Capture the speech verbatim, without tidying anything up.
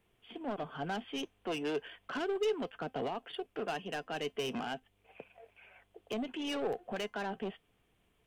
下の話というカードゲームを使ったワークショップが開かれています。エヌピーオー これからフェス